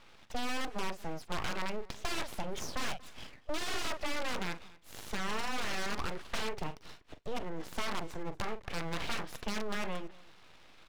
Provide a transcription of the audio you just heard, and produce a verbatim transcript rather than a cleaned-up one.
Field nurses were uttering piercing shrieks, one after another, so loud and frantic that even the servants in the dark part of the house came running.